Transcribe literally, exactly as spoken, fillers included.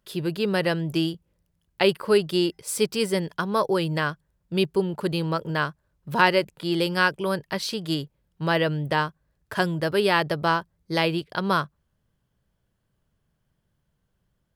ꯈꯤꯕꯒꯤ ꯃꯔꯝꯗꯤ ꯑꯩꯈꯣꯏꯒꯤ ꯁꯤꯇꯤꯖꯟ ꯑꯃ ꯑꯣꯏꯅ ꯃꯤꯄꯨꯝ ꯈꯨꯗꯤꯡꯃꯛꯅ ꯚꯥꯔꯠꯀꯤ ꯂꯩꯉꯥꯛꯂꯣꯟ ꯑꯁꯤꯒꯤ ꯃꯔꯝꯗ ꯈꯪꯗꯕ ꯌꯥꯗꯕ ꯂꯥꯏꯔꯤꯛ ꯑꯃ